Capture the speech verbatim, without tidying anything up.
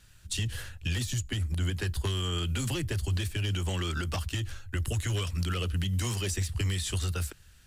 Les suspects devaient être, euh, devraient être déférés devant le, le parquet. Le procureur de la République devrait s'exprimer sur cette affaire.